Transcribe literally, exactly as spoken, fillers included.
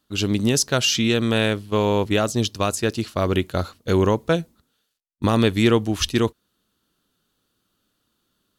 Takže my dneska šijeme v viac než dvadsiatich fabrikách v Európe. Máme výrobu v štyroch